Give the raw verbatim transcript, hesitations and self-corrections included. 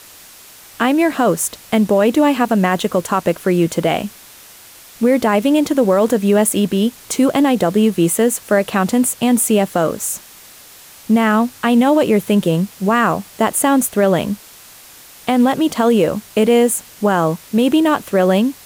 I'm your host, and boy do I have a magical topic for you today. We're diving into the world of U S E B two N I W visas for accountants and C F Os. Now, I know what you're thinking, wow, that sounds thrilling. And let me tell you, it is, well, maybe not thrilling,